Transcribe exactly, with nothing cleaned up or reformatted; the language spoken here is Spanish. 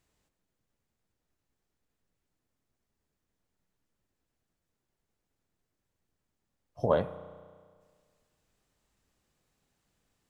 Joder.